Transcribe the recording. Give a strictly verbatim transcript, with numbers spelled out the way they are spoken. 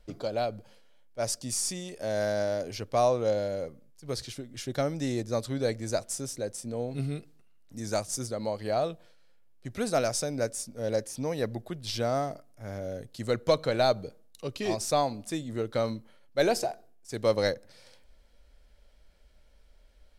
des collabs. Parce qu'ici, euh, je parle... Euh, tu sais, parce que je fais, je fais quand même des, des entrevues avec des artistes latinos, mm-hmm. des artistes de Montréal. Puis plus dans la scène lati- euh, latino, il y a beaucoup de gens euh, qui veulent pas collab okay. ensemble. Tu sais, ils veulent comme... Ben là, ça, c'est pas vrai.